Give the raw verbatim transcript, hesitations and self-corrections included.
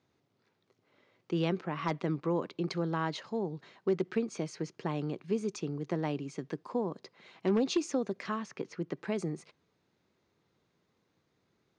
The emperor had them brought into a large hall where the princess was playing at visiting with the ladies of the court, and when she saw the caskets with the presents,